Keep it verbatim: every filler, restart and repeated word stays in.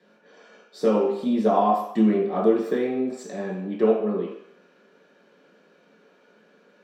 So he's off doing other things, and we don't really